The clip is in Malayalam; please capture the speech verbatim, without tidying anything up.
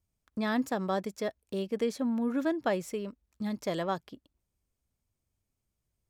ഞാൻ സമ്പാദിച്ച ഏകദേശം മുഴുവൻ പൈസയും ഞാൻ ചെലവാക്കി.